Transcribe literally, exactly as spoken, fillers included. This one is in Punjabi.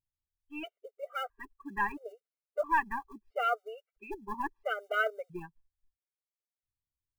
ਇਸ ਇਤਿਹਾਸਕ ਖੁਦਾਈ ਲਈ ਤੁਹਾਡਾ ਉਤਸ਼ਾਹ ਵੇਖ ਕੇ ਬਹੁਤ ਸ਼ਾਨਦਾਰ ਲੱਗਿਆ।